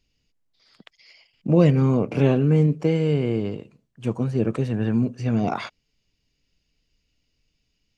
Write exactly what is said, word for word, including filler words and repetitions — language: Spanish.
Bueno, realmente yo considero que se me, hace mu- se me da